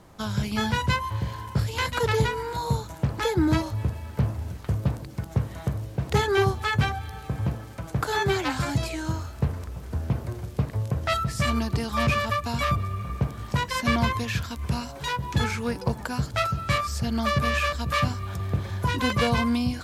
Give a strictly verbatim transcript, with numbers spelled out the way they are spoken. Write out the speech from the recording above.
Rien. Rien que des mots. Des mots. Des mots. Comme à la radio. Ça ne dérangera pas. Ça n'empêchera pas de jouer aux cartes. Ça n'empêchera pas de dormir.